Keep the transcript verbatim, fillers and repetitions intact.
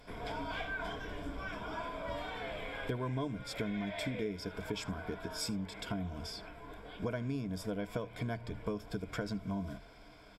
There were moments during my two days at the fish market that seemed timeless. What I mean is that I felt connected both to the present moment